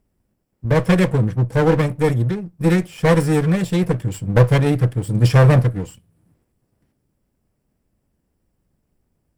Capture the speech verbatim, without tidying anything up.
Batarya koymuş. Bu powerbankler gibi direkt şarj yerine şeyi takıyorsun. Bataryayı takıyorsun. Dışarıdan takıyorsun.